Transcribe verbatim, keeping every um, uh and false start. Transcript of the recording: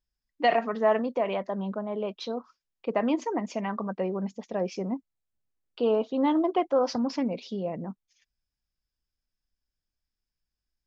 de reforzar mi teoría también con el hecho que también se mencionan, como te digo, en estas tradiciones, que finalmente todos somos energía, ¿no?